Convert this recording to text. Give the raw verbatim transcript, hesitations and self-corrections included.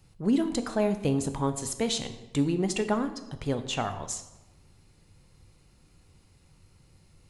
"We don't declare things upon suspicion, do we, Mister Gaunt?" appealed Charles.